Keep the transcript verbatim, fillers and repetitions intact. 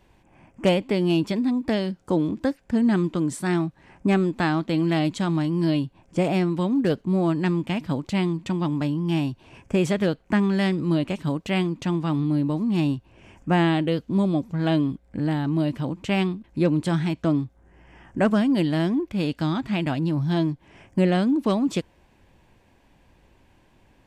Kể từ ngày chín tháng tư, cũng tức thứ năm tuần sau, nhằm tạo tiện lợi cho mọi người, trẻ em vốn được mua năm cái khẩu trang trong vòng bảy ngày, thì sẽ được tăng lên mười cái khẩu trang trong vòng mười bốn ngày, và được mua một lần là mười khẩu trang dùng cho hai tuần. Đối với người lớn thì có thay đổi nhiều hơn. Người lớn vốn chỉ